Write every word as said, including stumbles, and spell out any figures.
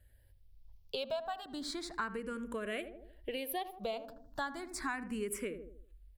এ ব্যাপারে বিশেষ আবেদন করায় রিজার্ভ ব্যাংক তাদের ছাড় দিয়েছে।